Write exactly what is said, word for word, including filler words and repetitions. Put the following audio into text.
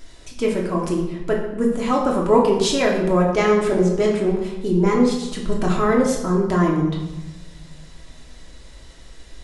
difficulty, but with the help of a broken chair he brought down from his bedroom, he managed to put the harness on Diamond.